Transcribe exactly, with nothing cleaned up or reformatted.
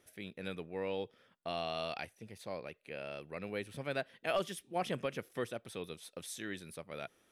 thing, End of the World. Uh, I think I saw like uh, Runaways or something like that. And I was just watching a bunch of first episodes of of series and stuff like that.